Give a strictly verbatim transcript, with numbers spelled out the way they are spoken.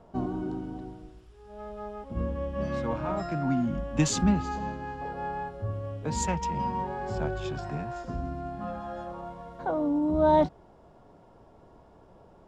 So how can we dismiss a setting such as this? Oh, what?